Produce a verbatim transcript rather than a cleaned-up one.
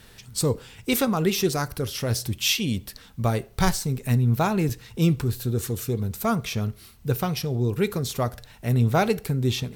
So if a malicious actor tries to cheat by passing an invalid input to the fulfillment function, the function will reconstruct an invalid condition